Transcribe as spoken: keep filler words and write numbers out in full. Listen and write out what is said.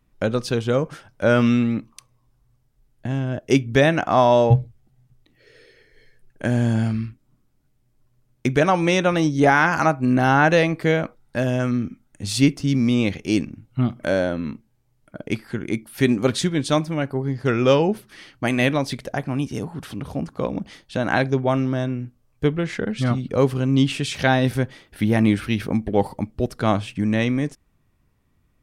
Uh, dat sowieso. Um, uh, ik ben al... Um, ik ben al meer dan een jaar aan het nadenken... Um, zit hier meer in? Ja. Um, ik, ik vind, wat ik super interessant vind, waar ik ook in geloof... maar in Nederland zie ik het eigenlijk nog niet heel goed van de grond komen... zijn eigenlijk de one-man publishers... Ja. die over een niche schrijven... via nieuwsbrief, een blog, een podcast, you name it...